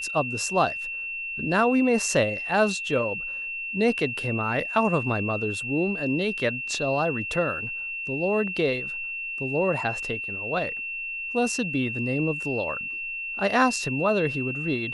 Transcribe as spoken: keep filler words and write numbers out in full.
effects of this life. But now we may say, as Job, "Naked came I out of my mother's womb, and naked shall I return. The Lord gave, the Lord hath taken away. Blessed be the name of the Lord." I asked him whether he would read